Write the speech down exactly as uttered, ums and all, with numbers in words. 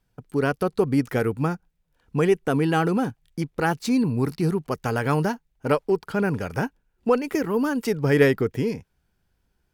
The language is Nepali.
पुरातत्त्वविद्का रूपमा, मैले तमिलनाडूमा यी प्राचीन मूर्तिहरू पत्ता लगाउँदा र उत्खनन गर्दा म निकै रोमाञ्चित भइरहेको थिएँ।